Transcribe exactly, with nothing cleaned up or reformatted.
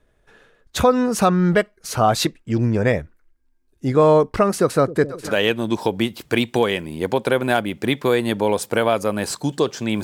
천삼백사십육 년에 이거 프랑스 역사 때 teda jednoducho byť pripojený. Je potrebné, aby pripojenie bolo sprevádzané skutočným